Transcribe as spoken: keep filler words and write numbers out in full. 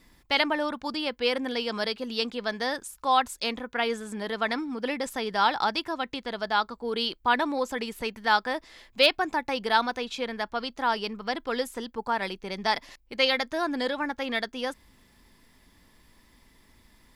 பெரம்பலூர் புதிய பேருந்து நிலையம் அருகில் இயங்கி வந்த ஸ்காட்ஸ் என்டர்பிரைசஸ் நிறுவனம் முதலீடு செய்தால் அதிக வட்டி தருவதாக கூறி பண மோசடி செய்ததாக வேப்பந்தட்டை கிராமத்தைச் சேர்ந்த பவித்ரா என்பவர் போலீசில் புகார் அளித்திருந்தார். இதையடுத்து அந்த நிறுவனத்தை நடத்திய